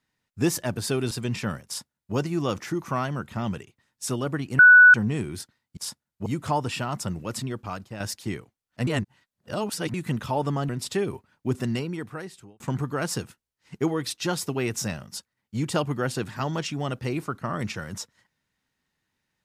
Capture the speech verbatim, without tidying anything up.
This episode is of Insurance. Whether you love true crime or comedy, celebrity interviews or news, it's you call the shots on what's in your podcast queue. And again, it looks like you can call them on Insurance too with the Name Your Price tool from Progressive. It works just the way it sounds. You tell Progressive how much you want to pay for car insurance.